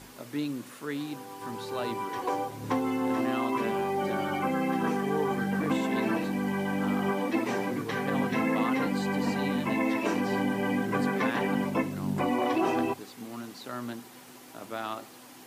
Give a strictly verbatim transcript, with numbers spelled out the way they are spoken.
of being freed from slavery, and how that uh, before we're Christians, uh, we were held in bondage to sin and to its, to its path. You know, this morning's sermon about